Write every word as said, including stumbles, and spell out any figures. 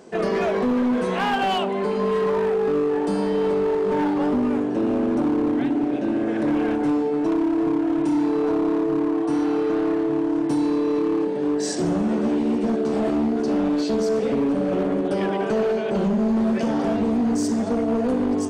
She's paper in the gardens, never words